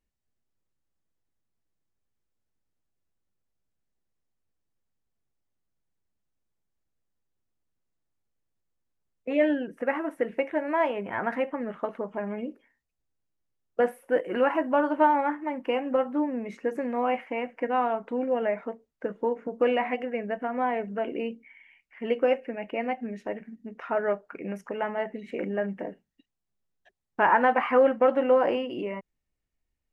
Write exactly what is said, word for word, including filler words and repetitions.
هي السباحة، بس الفكرة ان انا يعني انا خايفة من الخطوة، فاهماني؟ بس الواحد برضه فاهمة مهما كان برضه مش لازم ان هو يخاف كده على طول، ولا يحط خوف وكل حاجة زي ده، فاهمة؟ هيفضل ايه، خليك واقف في مكانك مش عارف تتحرك، الناس كلها عمالة تمشي الا انت. فانا بحاول برضه اللي هو ايه يعني